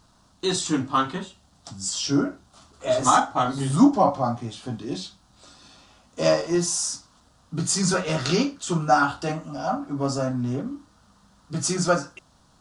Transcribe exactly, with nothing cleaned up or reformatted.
Ist schön punkig. Ist schön. Er ich mag Punk. Super punkig, finde ich. Er ist, beziehungsweise er regt zum Nachdenken an über sein Leben. Beziehungsweise